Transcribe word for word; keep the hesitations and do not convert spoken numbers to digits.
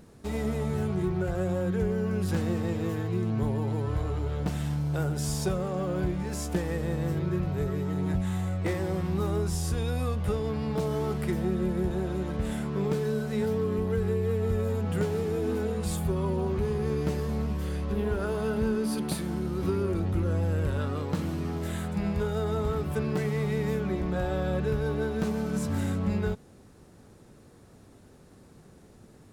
really matters anymore. I saw you standing there in the supermarket with your red dress falling and your eyes are to the ground. Nothing really matters.